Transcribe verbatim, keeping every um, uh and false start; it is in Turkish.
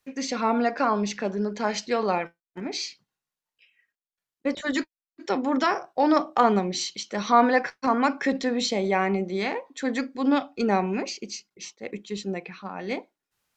dışı hamile kalmış kadını taşlıyorlarmış. Ve çocuk da burada onu anlamış. İşte hamile kalmak kötü bir şey yani diye. Çocuk bunu inanmış. İç- işte üç yaşındaki hali.